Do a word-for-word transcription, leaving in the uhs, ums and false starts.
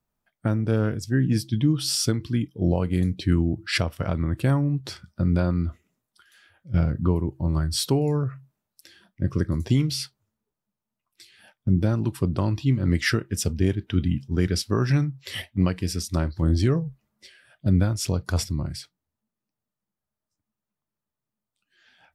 And uh, it's very easy to do. Simply log into Shopify admin account and then uh, go to online store and click on themes. And then look for Dawn theme and make sure it's updated to the latest version. In my case, it's nine point zero. And then select customize.